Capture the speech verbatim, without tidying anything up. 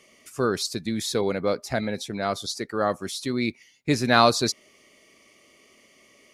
first to do so in about ten minutes from now. So stick around for Stewie, his analysis.